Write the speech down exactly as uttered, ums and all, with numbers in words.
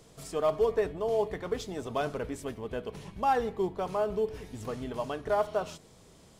все работает, но, как обычно, не забываем прописывать вот эту маленькую команду из ванильного Майнкрафта.